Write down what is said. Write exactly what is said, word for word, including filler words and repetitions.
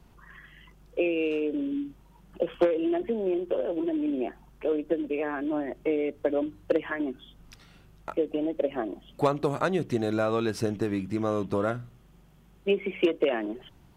eh, fue el nacimiento de una niña que hoy tendría, nueve, eh, perdón, tres años, que tiene tres años. ¿Cuántos años tiene la adolescente víctima, doctora? diecisiete años.